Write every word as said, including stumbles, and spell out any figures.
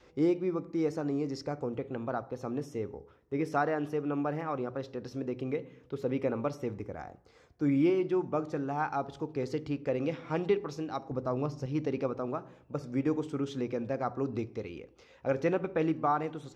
एक भी व्यक्ति ऐसा नहीं है जिसका कॉन्टैक्ट नंबर आपके सामने सेव हो। देखिए सारे अनसेव नंबर हैं और यहाँ पर स्टेटस में देखेंगे तो सभी का नंबर सेव दिख रहा है। तो ये जो बग चल रहा है आप इसको कैसे ठीक करेंगे हंड्रेड परसेंट आपको बताऊंगा, सही तरीका बताऊंगा। बस वीडियो को शुरू से लेकर अंत तक आप लोग देखते रहिए। अगर चैनल पर पहली बार है तो